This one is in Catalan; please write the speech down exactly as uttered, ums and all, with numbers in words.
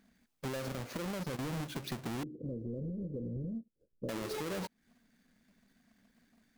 Les reformes havien substituït les làmines d'alumini de les fores